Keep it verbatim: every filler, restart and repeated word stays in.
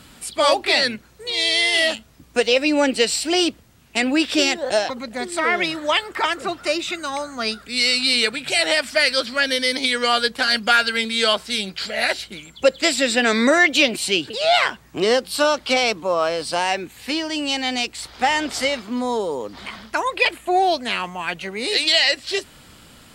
Spoken. Yeah. But everyone's asleep, and we can't, uh... But, but that's sorry, one consultation only. Yeah, yeah, yeah. We can't have faggos running in here all the time bothering the all-seeing trash heap. But this is an emergency. Yeah. It's okay, boys. I'm feeling in an expansive mood. Don't get fooled now, Marjorie. Yeah, it's just...